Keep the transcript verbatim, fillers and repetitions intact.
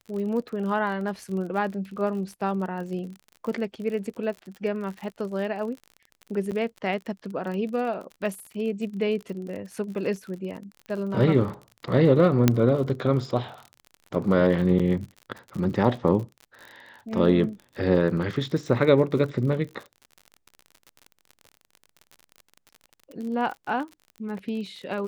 ويموت وينهار على نفسه من بعد انفجار مستعمر عظيم. الكتلة الكبيرة دي كلها بتتجمع في حتة صغيرة قوي، والجاذبية بتاعتها بتبقى رهيبة، بس هي دي بداية الثقب الأسود يعني، ده اللي أنا أعرفه. ايوه ايوه، لا ما ده لا ده الكلام الصح. طب ما يعني، طب ما انت عارفه اهو. طيب مم. آه ما فيش لسه حاجه برضو جت في دماغك؟ لأ، مفيش أوي.